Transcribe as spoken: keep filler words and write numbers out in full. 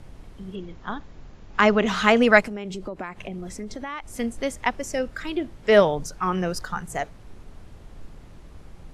eating enough, I would highly recommend you go back and listen to that, since this episode kind of builds on those concepts.